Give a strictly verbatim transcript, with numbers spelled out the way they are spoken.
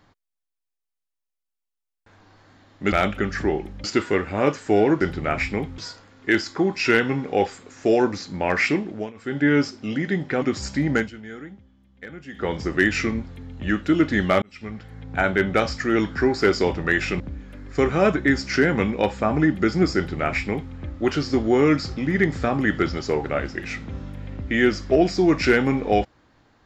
And control. Mister Farhad Forbes International is co-chairman of Forbes Marshall, one of India's leading companies of steam engineering, energy conservation, utility management, and industrial process automation. Farhad is chairman of Family Business International, which is the world's leading family business organization. He is also a chairman of